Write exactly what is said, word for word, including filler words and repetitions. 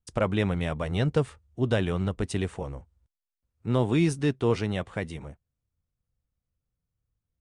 с проблемами абонентов удаленно по телефону. Но выезды тоже необходимы.